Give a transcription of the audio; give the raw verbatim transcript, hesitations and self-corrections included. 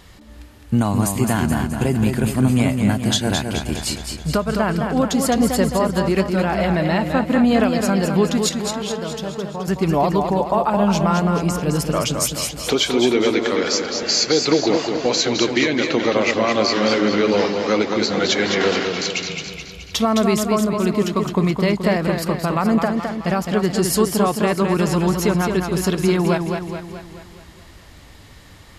Novosti dana. Pred mikrofonom je Nataša Raketić. Dobar dan. Uoči sednice borda direktora M M F-a, premijer Aleksandar Vučić kaže da očekuje pozitivnu odluku o aranžmanu iz predostrožnosti. To će da bude velika vest. Sve drugo, osim dobijanja tog aranžmana, za mene bi bilo veliko iznenađenje i veliko razočarenje. Članovi spoljno-političkog komiteta Evropskog parlamenta raspravljaće sutra o predlogu rezolucije o napretku Srbije u E U.